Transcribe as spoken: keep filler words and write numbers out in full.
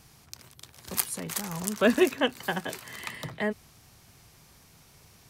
upside down, but I got that. And